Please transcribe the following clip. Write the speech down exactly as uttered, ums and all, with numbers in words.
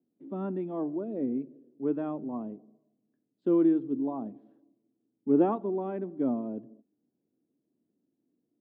finding our way without light. So it is with life. Without the light of God,